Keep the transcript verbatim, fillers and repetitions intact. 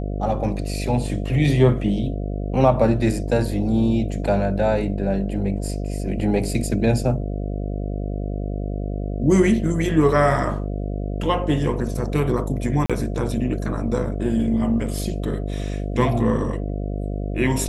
à la compétition sur plusieurs pays. On a parlé des États-Unis, du Canada et de la- du Mexique. C'est- Du Mexique, c'est bien ça? Oui, oui, oui, oui, il y aura trois pays organisateurs de la Coupe du Monde, les États-Unis, le Canada et la Mexique. Donc, Mhm. euh, et aussi